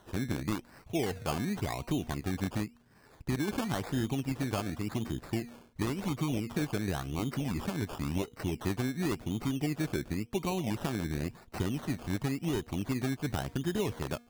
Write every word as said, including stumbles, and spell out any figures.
纯比例或房角住房公积金。比如上海市公积金管理中心指出，连续经营亏损两年及以上的企业，且职工月平均工资水平不高于上一年全市职工月平均工资百分之六十的，